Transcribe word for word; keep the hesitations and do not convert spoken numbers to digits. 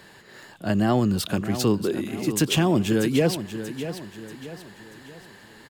uh, now in this country. So it's a challenge. Uh, yes.